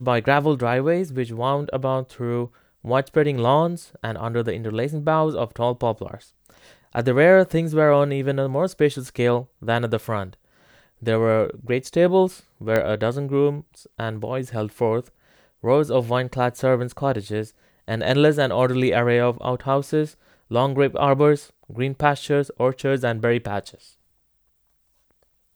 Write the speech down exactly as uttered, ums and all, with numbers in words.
by gravel driveways which wound about through wide-spreading lawns and under the interlacing boughs of tall poplars. At the rear, things were on even a more spacious scale than at the front. There were great stables, where a dozen grooms and boys held forth, rows of vine-clad servants' cottages, an endless and orderly array of outhouses, long grape arbors, green pastures, orchards, and berry patches.